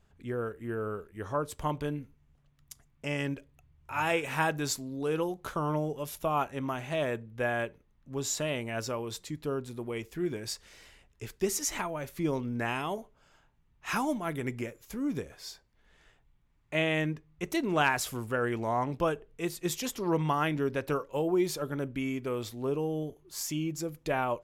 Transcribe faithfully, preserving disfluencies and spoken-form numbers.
your your your heart's pumping, and I had this little kernel of thought in my head that was saying, as I was two-thirds of the way through this, if this is how I feel now, how am I going to get through this? And it didn't last for very long, but it's it's just a reminder that there always are going to be those little seeds of doubt